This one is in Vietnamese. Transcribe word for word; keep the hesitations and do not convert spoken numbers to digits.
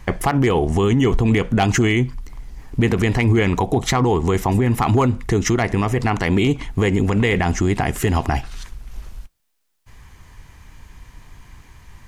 phát biểu với nhiều thông điệp đáng chú ý. Biên tập viên Thanh Huyền có cuộc trao đổi với phóng viên Phạm Huân, thường trú Đài Tiếng nói Việt Nam tại Mỹ về những vấn đề đáng chú ý tại phiên họp này.